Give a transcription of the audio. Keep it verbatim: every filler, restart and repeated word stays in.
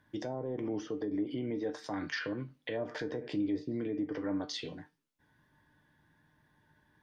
Evitare l'uso delle immediate function e altre tecniche simili di programmazione.